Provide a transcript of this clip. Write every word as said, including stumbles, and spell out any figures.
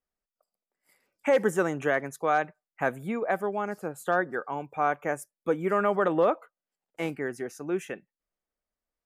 Hey Brazilian Dragon Squad, have you ever wanted to start your own podcast but you don't know where to look? Anchor is your solution.